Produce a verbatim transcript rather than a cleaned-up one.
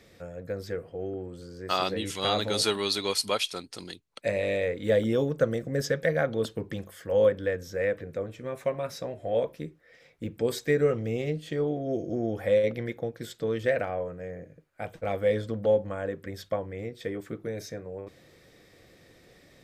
uh, Guns N' Roses, esses Ah, aí Nirvana, Guns estavam. N' Roses eu gosto bastante também. É, e aí eu também comecei a pegar gosto por Pink Floyd, Led Zeppelin, então eu tive uma formação rock e posteriormente o, o reggae me conquistou geral, né? Através do Bob Marley principalmente, aí eu fui conhecendo outros.